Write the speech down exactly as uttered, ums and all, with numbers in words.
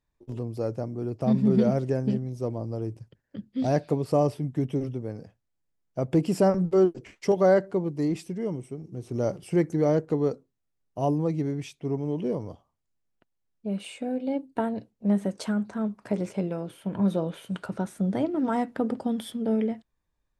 buldum zaten, böyle tam böyle ergenliğimin zamanlarıydı. Ayakkabı sağ olsun götürdü beni. Ya peki sen böyle çok ayakkabı değiştiriyor musun? Mesela sürekli bir ayakkabı alma gibi bir şey- durumun oluyor mu? Ya şöyle ben mesela çantam kaliteli olsun, az olsun kafasındayım ama ayakkabı konusunda öyle.